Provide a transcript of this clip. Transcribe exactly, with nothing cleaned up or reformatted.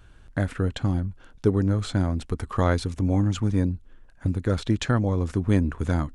After a time there were no sounds but the cries of the mourners within and the gusty turmoil of the wind without.